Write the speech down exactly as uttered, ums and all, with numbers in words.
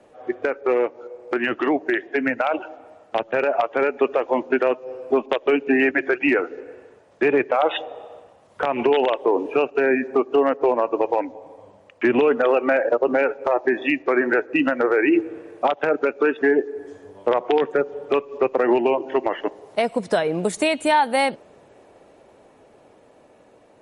Rispetto të një grupi kriminal, atëherë atëherë do ta konstatojmë që jemi të lirë. Deri tash ka ndodhur ato, nëse institucionet tona do të thonë fillojnë edhe me edhe me strategji për investime në veri, atëherë besoj që raportet do të rregullohen shumë më shumë. E kuptoj. Mbështetja dhe